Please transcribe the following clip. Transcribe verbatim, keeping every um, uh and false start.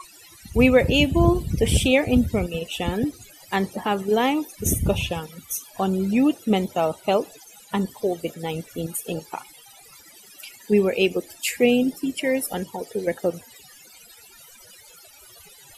We were able to share information and to have live discussions on youth mental health and COVID nineteen's impact. We were able to train teachers on how to recognize